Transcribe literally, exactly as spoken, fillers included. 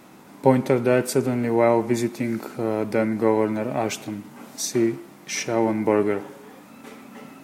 Poynter died suddenly while visiting uh, then Governor Ashton. See Shallenberger.